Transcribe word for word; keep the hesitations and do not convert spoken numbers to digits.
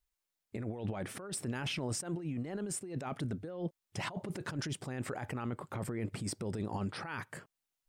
In a worldwide first, the National Assembly unanimously adopted the bill to help put the country's plan for economic recovery and peace building on track.